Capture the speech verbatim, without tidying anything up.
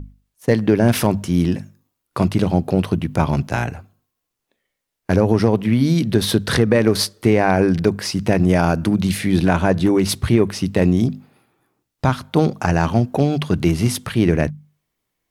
celle de l'infantile quand il rencontre du parental. Alors aujourd'hui, de ce très bel ostéal d'Occitania, d'où diffuse la radio Esprit Occitanie, partons à la rencontre des esprits de la